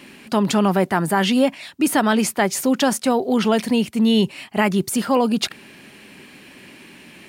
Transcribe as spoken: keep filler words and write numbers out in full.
tom, čo nové tam zažije, by sa mali stať súčasťou už letných dní, radí psychologička